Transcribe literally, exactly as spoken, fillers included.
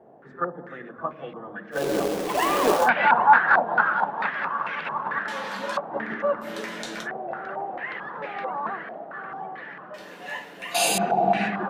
It's perfectly in the cup holder on my treadmill.